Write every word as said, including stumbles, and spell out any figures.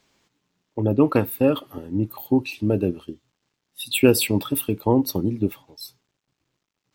On a donc affaire à un micro-climat d'abri, situation très fréquente en Île-de-France.